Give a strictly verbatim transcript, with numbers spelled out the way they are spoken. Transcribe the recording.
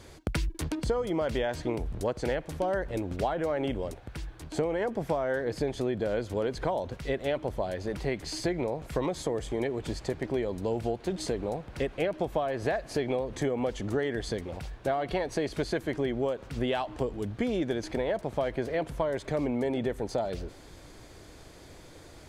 So you might be asking, what's an amplifier and why do I need one? So an amplifier essentially does what it's called. It amplifies. It takes signal from a source unit, which is typically a low voltage signal. It amplifies that signal to a much greater signal. Now I can't say specifically what the output would be that it's going to amplify, because amplifiers come in many different sizes.